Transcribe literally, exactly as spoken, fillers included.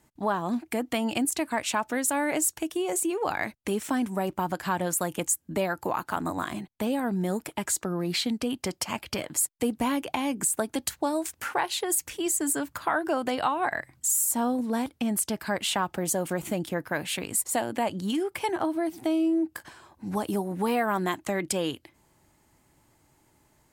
Well, good thing Instacart shoppers are as picky as you are. They find ripe avocados like it's their guac on the line. They are milk expiration date detectives. They bag eggs like the twelve precious pieces of cargo they are. So let Instacart shoppers overthink your groceries so that you can overthink what you'll wear on that third date.